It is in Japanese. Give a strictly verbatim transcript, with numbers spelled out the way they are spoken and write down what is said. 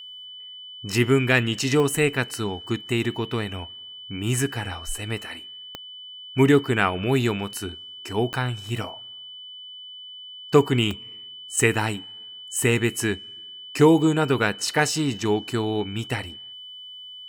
自分が日常生活を送っていることへの自らを責めたり、無力な思いを持つ共感疲労。特に世代、性別、境遇などが近しい状況を見たり、